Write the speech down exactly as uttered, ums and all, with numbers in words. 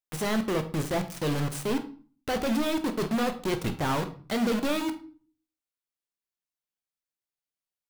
example of his excellency, but again he could not get it out, and again